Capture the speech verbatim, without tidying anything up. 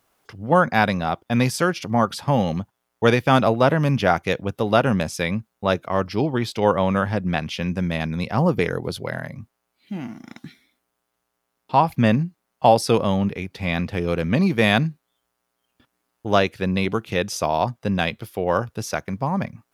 weren't adding up, and they searched Mark's home, where they found a Letterman jacket with the letter missing, like our jewelry store owner had mentioned the man in the elevator was wearing. Hmm. Hoffman also owned a tan Toyota minivan, like the neighbor kid saw the night before the second bombing.